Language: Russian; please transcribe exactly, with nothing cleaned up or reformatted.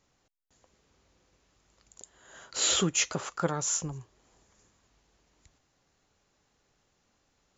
сучка в красном